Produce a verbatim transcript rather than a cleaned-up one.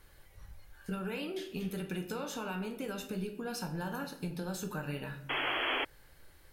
Lorraine interpretó solamente dos películas habladas en toda su carrera.